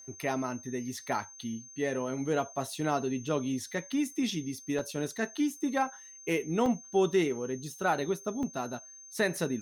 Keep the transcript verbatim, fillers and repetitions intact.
anche amante degli scacchi. Piero è un vero appassionato di giochi scacchistici, di ispirazione scacchistica, e non potevo registrare questa puntata senza di lui.